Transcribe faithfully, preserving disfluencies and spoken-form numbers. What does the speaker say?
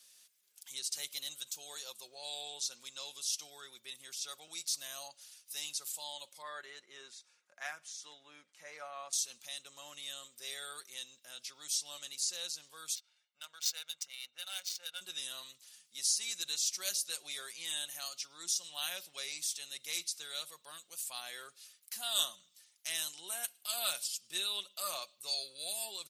He has taken inventory of the walls, and we know the story. We've been here several weeks now. Things are falling apart. It is absolute chaos and pandemonium there in uh, Jerusalem. And he says in verse number seventeen, "Then I said unto them, Ye see the distress that we are in, how Jerusalem lieth waste, and the gates thereof are burnt with fire. Come, and let us build up the wall of